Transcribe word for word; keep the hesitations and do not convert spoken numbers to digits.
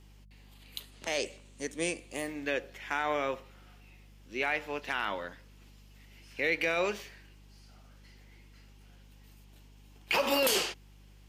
Hey, it's me in the tower of the Eiffel Tower. Here it goes. Kaboom!